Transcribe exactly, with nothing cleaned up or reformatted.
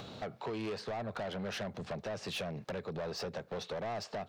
koji je stvarno, kažem, još jedan put fantastičan, preko dvadeset posto rasta.